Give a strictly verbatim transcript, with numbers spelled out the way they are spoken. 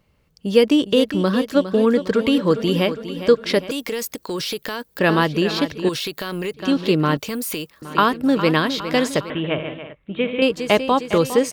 यदि एक महत्वपूर्ण त्रुटि होती है तो क्षतिग्रस्त कोशिका क्रमादेशित कोशिका मृत्यु के माध्यम से आत्म विनाश कर सकती है, जिसे एपोप्टोसिस